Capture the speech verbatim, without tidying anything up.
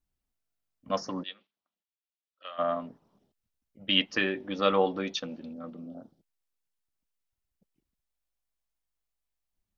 Nasıl diyeyim? Eee beat'i güzel olduğu için dinliyordum yani.